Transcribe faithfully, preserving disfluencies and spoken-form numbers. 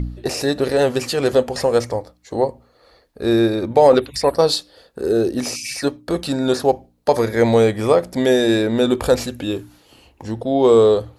essayer de réinvestir les vingt pour cent restantes, tu vois. Et bon, les pourcentages, euh, il se peut qu'ils ne soient pas vraiment exacts, mais, mais le principe y est. Du coup, euh,